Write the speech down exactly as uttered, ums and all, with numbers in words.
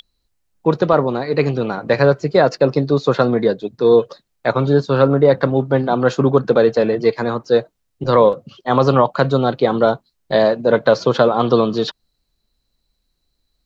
করতে পারবো না এটা কিন্তু না। দেখা যাচ্ছে কি আজকাল কিন্তু সোশ্যাল মিডিয়ার যুগ তো। এখন যদি সোশ্যাল মিডিয়া একটা মুভমেন্ট আমরা শুরু করতে পারি চাইলে, যেখানে হচ্ছে ধরো অ্যামাজন রক্ষার জন্য আর কি আমরা আহ, ধরো একটা সোশ্যাল আন্দোলন যে